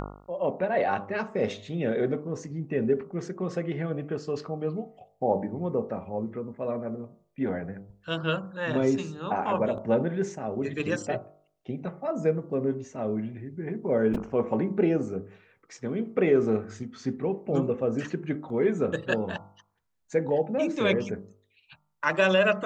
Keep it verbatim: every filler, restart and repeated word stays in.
Oh, peraí, até a festinha eu ainda consegui entender porque você consegue reunir pessoas com o mesmo hobby. Vamos adotar hobby para não falar nada pior, né? Aham, é, sim, Mas é um a- agora, hobby. plano de saúde, Deveria quem ser. tá, quem tá fazendo plano de saúde de Reborn? Eu falo eu falo empresa. Porque se tem uma empresa se, se propondo a Não- fazer esse tipo de coisa, pô, isso é golpe na Então, é que certa. a galera